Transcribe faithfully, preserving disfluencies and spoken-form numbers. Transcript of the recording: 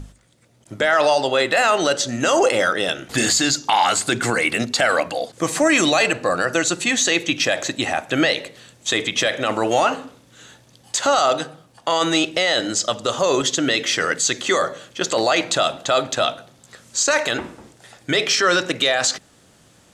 Barrel all the way down lets no air in. This is Oz the Great and Terrible. Before you light a burner, there's a few safety checks that you have to make. Safety check number one, tug on the ends of the hose to make sure it's secure. Just a light tug, tug, tug. Second, make sure that the gas